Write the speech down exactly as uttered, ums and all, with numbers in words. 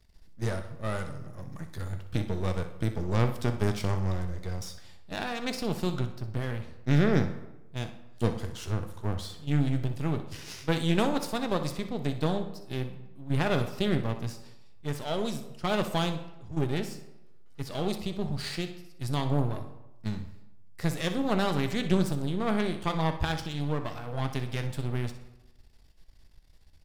Yeah, I don't know. Oh my God, people love it. People love to bitch online, I guess. Yeah, it makes people feel good to bury. Mm-hmm. Yeah. Okay, sure, of course. You you've been through it, but you know what's funny about these people? They don't. It, we had a theory about this. It's always trying to find who it is. It's always people who shit is not going well. Because mm. everyone else, like if you're doing something, you remember how you're talking about how passionate you were about, I wanted to get into the race.